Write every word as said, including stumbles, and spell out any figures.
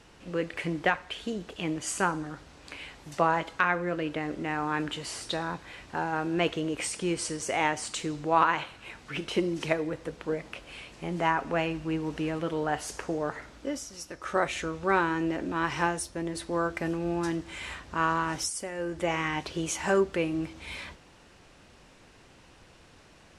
would conduct heat in the summer. But I really don't know. I'm just uh, uh, making excuses as to why we didn't go with the brick. And that way we will be a little less poor. This is the crusher run that my husband is working on, uh, so that he's hoping